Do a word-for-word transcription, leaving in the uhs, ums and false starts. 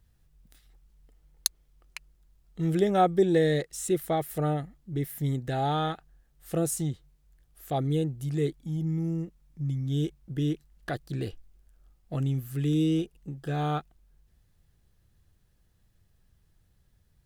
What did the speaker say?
Mvleng-a-be-lɛ sefa frãa be fĩĩ daa frãsi famiɛ di lɛ inu niŋe be kakilɛ ɔni mvlee ga